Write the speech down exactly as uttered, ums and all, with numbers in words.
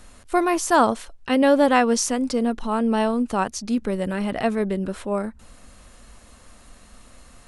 For myself, I know that I was sent in upon my own thoughts deeper than I had ever been before.